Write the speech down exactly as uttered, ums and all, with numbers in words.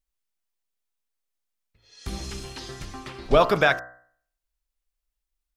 Welcome back.